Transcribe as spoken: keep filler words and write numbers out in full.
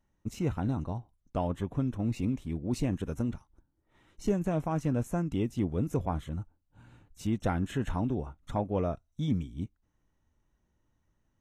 气含量高，导致昆虫形体无限制的增长。现在发现的三叠纪蚊子化石呢，其展翅长度啊超过了一米。